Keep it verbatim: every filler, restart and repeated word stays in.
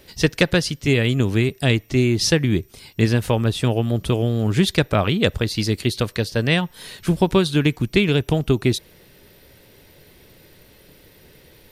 Cette capacité à innover a été saluée. Les informations remonteront jusqu'à Paris, a précisé Christophe Castaner. Je vous propose de l'écouter, il répond aux questions.